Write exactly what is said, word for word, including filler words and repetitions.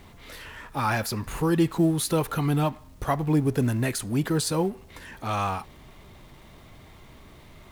I have some pretty cool stuff coming up probably within the next week or so. Uh,